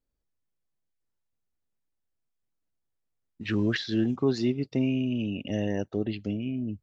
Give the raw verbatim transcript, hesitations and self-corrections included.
Justo, inclusive tem é, atores bem